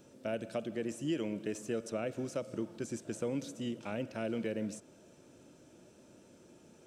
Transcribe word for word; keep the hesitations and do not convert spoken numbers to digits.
Bei der Kategorisierung des C O zwei Fußabdrucks ist besonders die Einteilung der Emissionen